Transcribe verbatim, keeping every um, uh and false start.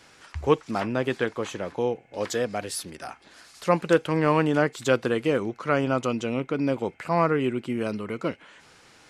곧 만나게 될 것이라고 어제 말했습니다. 트럼프 대통령은 이날 기자들에게 우크라이나 전쟁을 끝내고 평화를 이루기 위한 노력을